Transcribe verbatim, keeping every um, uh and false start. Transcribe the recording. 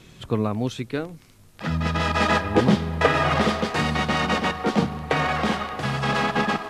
Con la música.